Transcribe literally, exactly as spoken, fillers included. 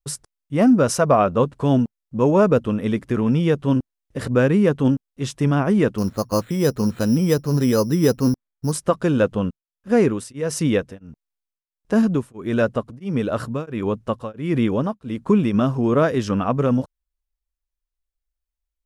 ينبع سبعة دوت كوم بوابة إلكترونية إخبارية اجتماعية ثقافية فنية رياضية مستقلة غير سياسية، تهدف إلى تقديم الأخبار والتقارير ونقل كل ما هو رائج عبر مختلف